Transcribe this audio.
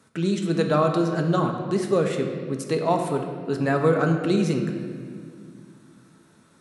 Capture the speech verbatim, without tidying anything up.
Pleased with the daughters or not, this worship which they offered was never unpleasing.